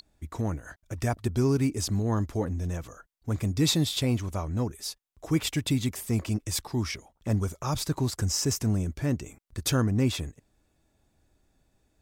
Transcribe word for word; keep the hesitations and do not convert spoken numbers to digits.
Corner. Adaptability is more important than ever. When conditions change without notice, quick strategic thinking is crucial. And with obstacles consistently impending, determination